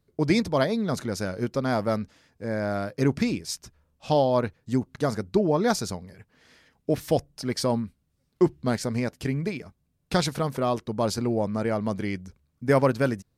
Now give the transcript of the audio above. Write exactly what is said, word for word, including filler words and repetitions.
och det är inte bara England skulle jag säga, utan även eh, europeiskt, har gjort ganska dåliga säsonger och fått liksom uppmärksamhet kring det. Kanske framförallt då Barcelona, Real Madrid. Det har varit väldigt